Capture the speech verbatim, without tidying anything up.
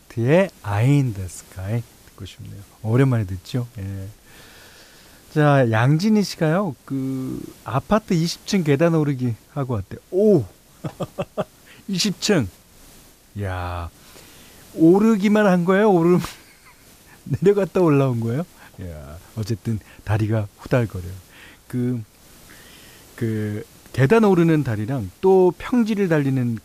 의 Eye in the Sky 듣고 싶네요. 오랜만에 듣죠. 예. 자, 양진희 씨가요, 그 아파트 이십 층 계단 오르기 하고 왔대요. 오, 이십 층. 야, 오르기만 한 거예요? 오름 내려갔다 올라온 거예요? 야, 어쨌든 다리가 후달거려요. 그, 그 계단 오르는 다리랑 또 평지를 달리는